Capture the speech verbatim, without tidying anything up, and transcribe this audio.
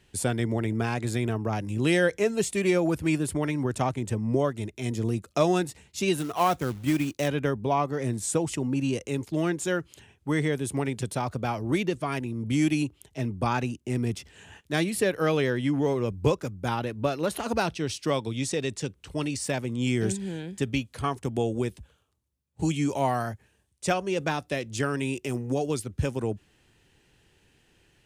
Sunday Morning Magazine. I'm Rodney Lear. In the studio with me this morning, we're talking to Morgan Angelique Owens. She is an author, beauty editor, blogger, and social media influencer. We're here this morning to talk about redefining beauty and body image. Now, you said earlier you wrote a book about it, but let's talk about your struggle. You said it took twenty-seven years mm-hmm. to be comfortable with who you are. Tell me about that journey and what was the pivotal